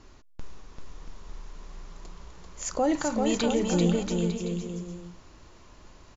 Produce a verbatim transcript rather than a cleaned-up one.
Сколько в мире людей?